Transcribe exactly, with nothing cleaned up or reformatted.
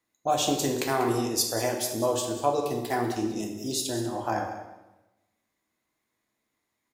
Washington County is perhaps the most Republican county in eastern Ohio.